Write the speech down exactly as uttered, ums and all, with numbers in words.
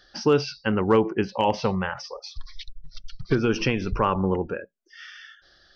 massless, and the rope is also massless, because those change the problem a little bit.